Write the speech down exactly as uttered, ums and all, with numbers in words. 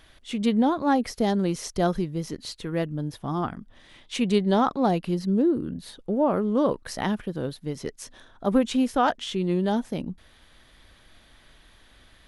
She did not like Stanley's stealthy visits to Redmond's farm. She did not like his moods or looks after those visits, of which he thought she knew nothing.